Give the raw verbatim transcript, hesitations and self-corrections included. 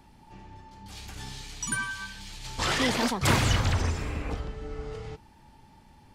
可以想想看。